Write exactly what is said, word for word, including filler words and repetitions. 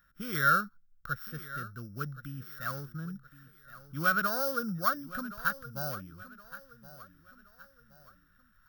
Here, persisted the would-be salesman, you have it all in one compact volume.